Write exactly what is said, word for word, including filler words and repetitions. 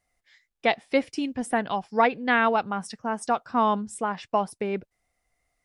Get fifteen percent off right now at masterclass.com slash bossbabe.